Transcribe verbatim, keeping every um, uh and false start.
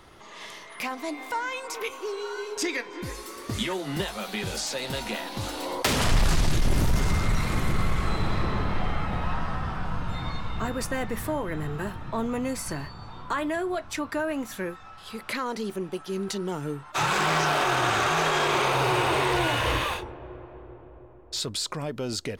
Come and find me. Tegan! You'll never be the same again. I was there before, remember? On Manusa. I know what you're going through. You can't even begin to know. Subscribers get